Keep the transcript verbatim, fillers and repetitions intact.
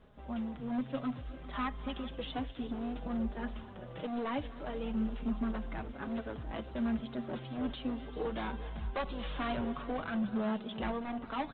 und womit wir uns tagtäglich beschäftigen, und das im Live zu erleben, ist nochmal was ganz anderes, als wenn man sich das auf YouTube oder Spotify und Co. anhört. Ich glaube, man braucht